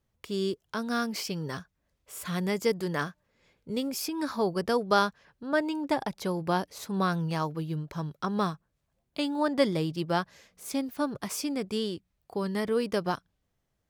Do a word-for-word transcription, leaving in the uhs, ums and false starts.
ꯀꯤ ꯑꯉꯥꯡꯁꯤꯡꯅ ꯁꯥꯟꯅꯖꯗꯨꯅ ꯅꯤꯡꯁꯤꯡꯍꯧꯒꯗꯧꯕ ꯃꯅꯤꯡꯗ ꯑꯆꯧꯕ ꯁꯨꯃꯥꯡ ꯌꯥꯎꯕ ꯌꯨꯝꯐꯝ ꯑꯃ ꯑꯩꯉꯣꯟꯗ ꯂꯩꯔꯤꯕ ꯁꯦꯟꯐꯝ ꯑꯁꯤꯅꯗꯤ ꯀꯣꯟꯅꯔꯣꯏꯗꯕ꯫